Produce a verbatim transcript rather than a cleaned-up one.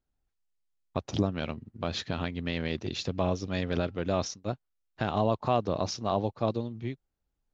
Hatırlamıyorum başka hangi meyveydi. İşte bazı meyveler böyle aslında. He, avokado. Aslında avokadonun büyük